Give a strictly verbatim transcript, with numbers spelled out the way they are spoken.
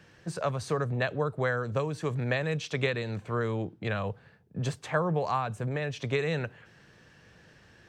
of a sort of network where those who have managed to get in through, you know, just terrible odds have managed to get in.